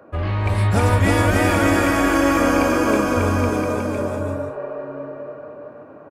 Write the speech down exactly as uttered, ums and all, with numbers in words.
of you.